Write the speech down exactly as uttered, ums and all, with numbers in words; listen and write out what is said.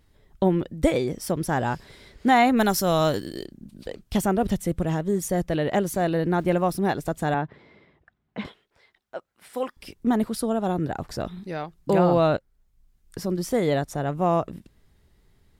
om dig som så här, nej men alltså Cassandra har betett sig på det här viset, eller Elsa eller Nadja eller vad som helst, att så här, folk, människor sårar varandra också. Ja. Och ja. som du säger, att så här, vad,